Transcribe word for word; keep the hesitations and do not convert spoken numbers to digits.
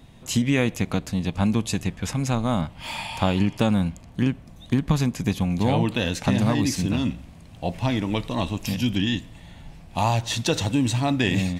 디비아이텍 같은 이제 반도체 대표 삼 사가 다 일단은 일 퍼센트대 정도 제가 볼 때 에스케이하이닉스는 업황 이런 걸 떠나서 주주들이 네. 아 진짜 자존심 상한데 네.